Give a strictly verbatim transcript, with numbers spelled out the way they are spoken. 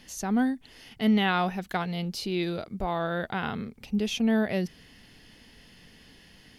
summer, and now have gotten into bar um, conditioner as